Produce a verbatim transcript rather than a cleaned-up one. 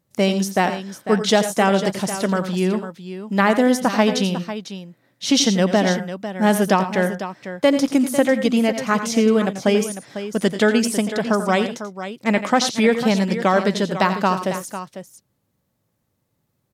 things that were just out of the customer view. Neither is the hygiene. She should know better as a doctor than to consider getting a tattoo in a place with a dirty sink to her right and a crushed beer can in the garbage of the back office.